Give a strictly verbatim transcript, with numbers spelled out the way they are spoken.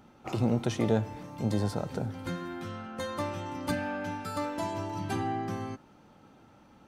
Unterschiede in dieser Sorte.